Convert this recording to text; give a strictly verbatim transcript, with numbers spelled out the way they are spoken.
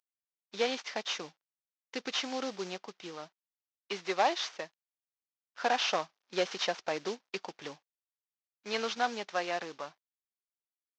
Я есть хочу. Ты почему рыбу не купила? Издеваешься? Хорошо, я сейчас пойду и куплю. Не нужна мне твоя рыба.